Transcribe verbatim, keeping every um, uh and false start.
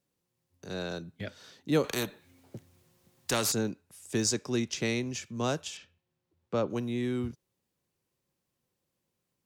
And, yep. you know, it doesn't physically change much, but when you